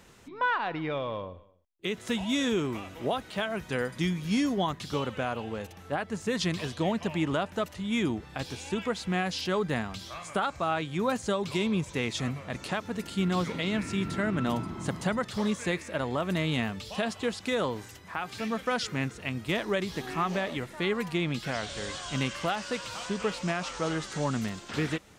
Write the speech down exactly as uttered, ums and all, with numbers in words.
Mario! It's a you! What character do you want to go to battle with? That decision is going to be left up to you at the Super Smash Showdown. Stop by U S O Gaming Station at Capodichino's A M C Terminal September twenty-sixth at eleven A M Test your skills, have some refreshments, and get ready to combat your favorite gaming characters in a classic Super Smash Bros. Tournament. Visit